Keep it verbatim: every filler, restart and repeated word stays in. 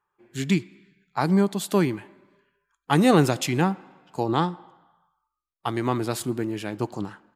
Vždy, ak my o to stojíme. A nielen začína, koná, a my máme zasľúbenie, že aj dokoná.